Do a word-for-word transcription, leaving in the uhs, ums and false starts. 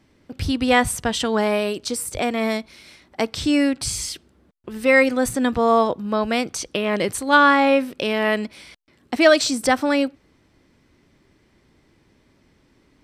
P B S special way, just in a, a cute, very listenable moment, and it's live, and I feel like she's definitely